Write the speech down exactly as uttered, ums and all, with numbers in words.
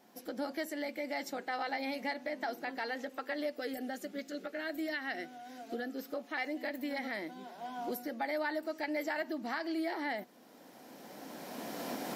उसको धोखे से लेके गए, छोटा वाला यही घर पे था, उसका कॉलर जब पकड़ लिया, कोई अंदर से पिस्टल पकड़ा दिया है, तुरंत उसको फायरिंग कर दिए हैं। उससे बड़े वाले को करने जा रहे थे, भाग लिया है।